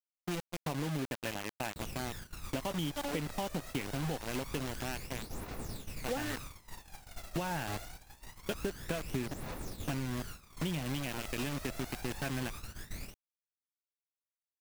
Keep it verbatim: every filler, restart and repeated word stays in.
ที่ให้ความร่วมมือจากหลายๆฝ่ายมากๆแล้วก็มีเป็นข้อถกเถียงทั้งบกและรบจำนวนมากว่าว่าก็ก็คือมันนี่ไงนี่ไงมันเป็นเรื่อง justification นั่นแหละ